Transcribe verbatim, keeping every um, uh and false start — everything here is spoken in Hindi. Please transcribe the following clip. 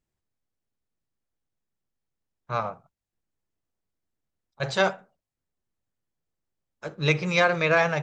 हाँ। अच्छा। लेकिन यार मेरा है ना